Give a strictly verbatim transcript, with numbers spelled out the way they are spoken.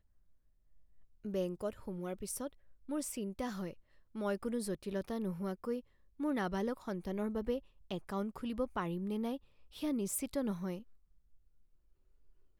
বেংকত সোমোৱাৰ পিছত মোৰ চিন্তা হয় মই কোনো জটিলতা নোহোৱাকৈ মোৰ নাবালক সন্তানৰ বাবে একাউণ্ট খুলিব পাৰিম নে নাই সেয়া নিশ্চিত নহয়।